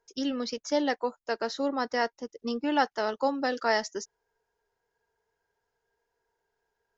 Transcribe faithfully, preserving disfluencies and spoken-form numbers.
ilmusid selle kohta ka surmateated ning üllataval kombel kajastas